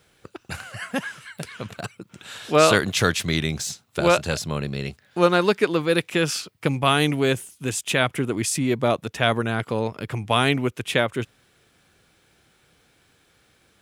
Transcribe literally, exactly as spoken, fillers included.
about well, certain church meetings, fast well, and testimony meeting. When I look at Leviticus combined with this chapter that we see about the tabernacle, uh, combined with the chapters